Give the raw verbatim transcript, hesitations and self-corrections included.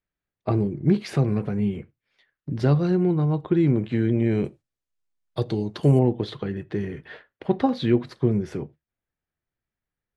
あの、ミキサーの中に、じゃがいも、生クリーム、牛乳、あと、トウモロコシとか入れて、ポタージュよく作るんですよ。